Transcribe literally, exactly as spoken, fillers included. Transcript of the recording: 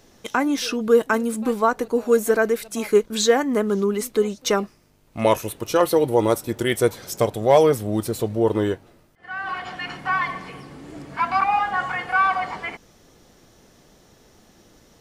Ані шуби, ані вбивати когось заради втіхи – вже не минулі сторіччя. Марш розпочався о дванадцятій тридцять. Стартували з вулиці Соборної.